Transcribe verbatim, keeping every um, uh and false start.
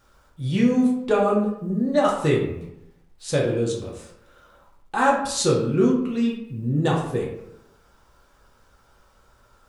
"You've done nothing," said Elizabeth. "Absolutely nothing."